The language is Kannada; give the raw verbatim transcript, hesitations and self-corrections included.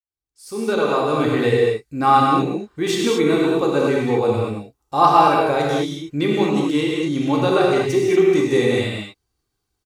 ಸುಂದರವಾದ ಮಹಿಳೆ, ನಾನು ವಿಷ್ಣುವಿನ ರೂಪದಲ್ಲಿರುವವನು. ಆಹಾರಕ್ಕಾಗಿ ನಿಮ್ಮೊಂದಿಗೆ ಈ ಮೊದಲ ಹೆಜ್ಜೆ ಇಡುತ್ತಿದ್ದೇನೆ.